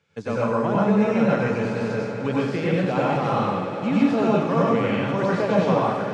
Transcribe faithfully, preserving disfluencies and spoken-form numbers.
As a reminder, with F A M dot com, use code program for special offer.